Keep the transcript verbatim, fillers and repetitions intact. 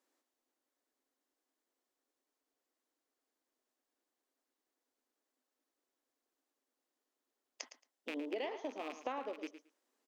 In Grecia sono stata, ho vis